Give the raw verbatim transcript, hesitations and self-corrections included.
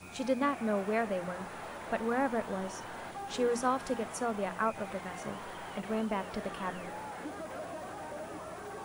She did not know where they were, but wherever it was, she resolved to get Sylvia out of the vessel and ran back to the cabin.